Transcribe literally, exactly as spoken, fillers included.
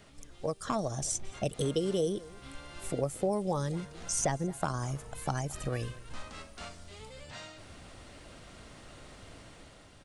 or call us at eight eight eight, four four one, seven five five three.